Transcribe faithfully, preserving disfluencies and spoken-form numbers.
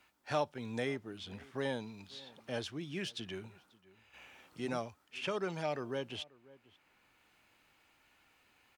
helping neighbors and friends as we used to do. You know, show them how to register.